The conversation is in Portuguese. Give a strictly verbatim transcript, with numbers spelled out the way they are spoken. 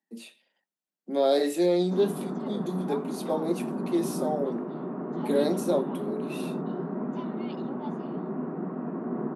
Mas eu ainda fico em dúvida, principalmente porque são grandes autores.